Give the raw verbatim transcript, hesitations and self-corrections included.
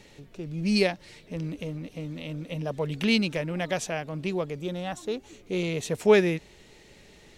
que vivía en, en, en, en la policlínica, en una casa contigua que tiene A C E, eh, se fue de...